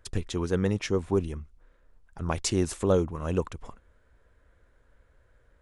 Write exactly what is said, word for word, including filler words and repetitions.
This picture was a miniature of William, and my tears flowed when I looked upon it.